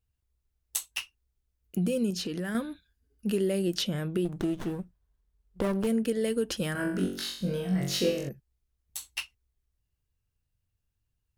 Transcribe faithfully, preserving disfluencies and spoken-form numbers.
Dini chilam gi legi ceng abich ducu, dok gin gilego tiang abich niang achiel.